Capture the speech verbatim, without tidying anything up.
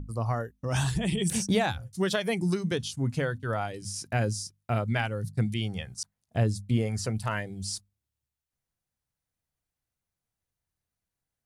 the heart, right? Yeah, which I think Lubitsch would characterize as a matter of convenience, as being sometimes